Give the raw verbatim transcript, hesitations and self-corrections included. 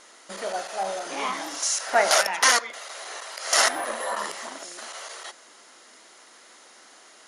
Until I play on it. Yeah. Play it back.